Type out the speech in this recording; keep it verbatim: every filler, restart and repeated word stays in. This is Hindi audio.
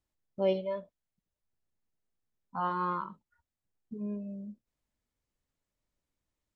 वही ना। हाँ। हम्म।